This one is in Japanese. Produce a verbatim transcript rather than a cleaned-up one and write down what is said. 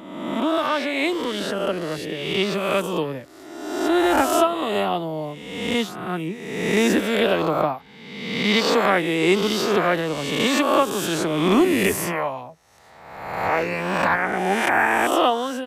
まあエントリーしちゃったりとかして演者活動でそれでたくさんのねあの何面接受けたりとか履歴書書いてエントリーシート書いたりとかして転職活動する人がいるんですよ。大変だなもんかなとは思うんですよ。